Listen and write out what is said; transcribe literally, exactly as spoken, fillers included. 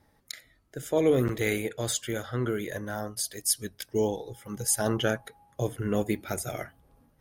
The following day Austria-Hungary announced its withdrawal from the Sanjak of Novi Pazar.